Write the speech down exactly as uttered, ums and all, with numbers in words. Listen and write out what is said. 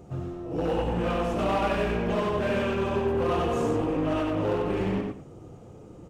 Ohjausta et totellut, vaan suunnan opin.